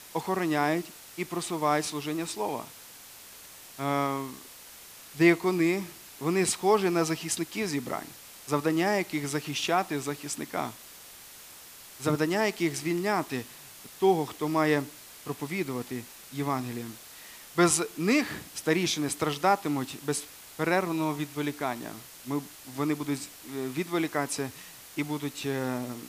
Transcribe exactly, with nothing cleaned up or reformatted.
охороняють і просувають служіння слова. Диякони, вони схожі на захисників зібрань, завдання яких захищати захисника, завдання яких звільняти того, хто має проповідувати Євангелієм. Без них старішини страждатимуть без перервного відволікання. Ми, вони будуть відволікатися і будуть